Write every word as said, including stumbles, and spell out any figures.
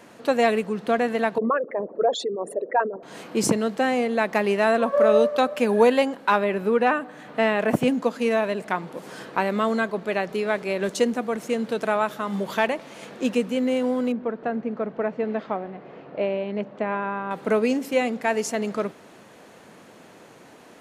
de agricultores de la comarca, próximos, cercanos, y se nota en la calidad de los productos que huelen a verduras eh, recién cogidas del campo. Además, una cooperativa que el ochenta por ciento trabajan mujeres y que tiene una importante incorporación de jóvenes. Eh, en esta provincia, en Cádiz, se han incorporado